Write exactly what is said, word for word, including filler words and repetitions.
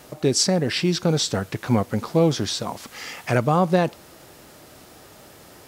dead center, she's going to start to come up and close herself. At about that